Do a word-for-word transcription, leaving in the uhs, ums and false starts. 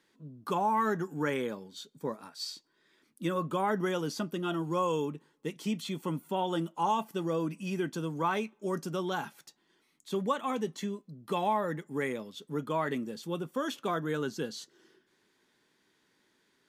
guardrails for us. You know, a guardrail is something on a road that keeps you from falling off the road either to the right or to the left. So what are the two guardrails regarding this? Well, the first guardrail is this.